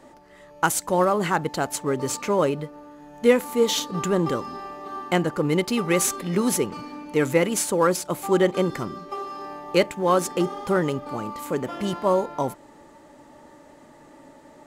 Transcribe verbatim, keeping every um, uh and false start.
As coral habitats were destroyed, their fish dwindled, and the community risked losing their very source of food and income. It was a turning point for the people of